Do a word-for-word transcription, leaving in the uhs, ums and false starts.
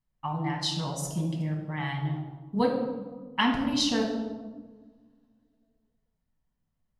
all natural skincare brand. What I'm pretty sure